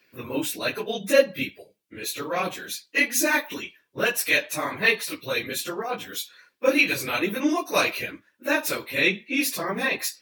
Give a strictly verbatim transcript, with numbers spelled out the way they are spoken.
The most likable dead people. Mister Rogers. Exactly. Let's get Tom Hanks to play Mister Rogers. But he does not even look like him. That's okay. He's Tom Hanks.